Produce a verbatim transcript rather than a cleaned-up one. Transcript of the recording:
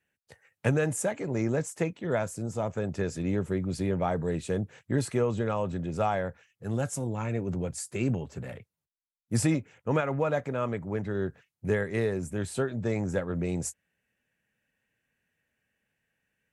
And then secondly, let's take your essence, authenticity, your frequency and vibration, your skills, your knowledge and desire, and let's align it with what's stable today. You see, no matter what economic winter there is, there's certain things that remain